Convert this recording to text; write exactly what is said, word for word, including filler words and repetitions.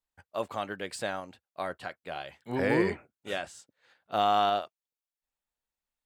of Contradict Sound, our tech guy. Hey. Yes. Uh,